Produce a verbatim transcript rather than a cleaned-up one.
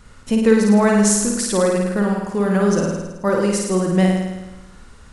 Think there's more in this spook story than Colonel McClure knows of, or at least will admit.